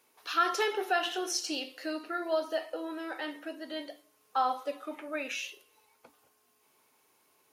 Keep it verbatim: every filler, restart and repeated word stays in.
Part-time professional Steve Cooper was the owner and president of the corporation.